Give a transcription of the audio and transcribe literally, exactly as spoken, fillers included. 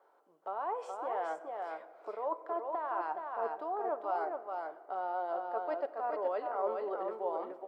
Басня, Басня про кота, про кота которого, которого э, какой-то король, король, а он был львом,